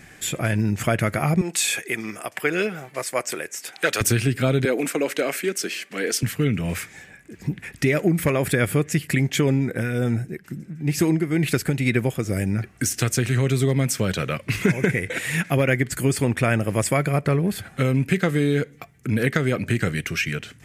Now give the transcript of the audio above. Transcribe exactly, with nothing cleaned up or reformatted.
Ein Freitagabend im April. Was war zuletzt? Ja, tatsächlich gerade der Unfall auf der A vierzig bei Essen-Fröhlendorf. Der Unfall auf der A vierzig klingt schon äh, nicht so ungewöhnlich, das könnte jede Woche sein. Ne? Ist tatsächlich heute sogar mein zweiter da. Okay, aber da gibt's größere und kleinere. Was war gerade da los? Ein P K W, ein L K W hat einen P K W touchiert.